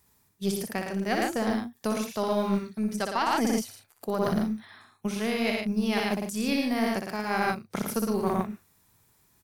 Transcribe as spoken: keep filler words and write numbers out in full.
есть такая тенденция, то, что безопасность кода уже не отдельная такая процедура.